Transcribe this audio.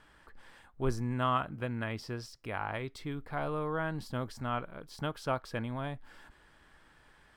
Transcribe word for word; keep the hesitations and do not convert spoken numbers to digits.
was not the nicest guy to Kylo Ren. Snoke's not, Snoke sucks anyway.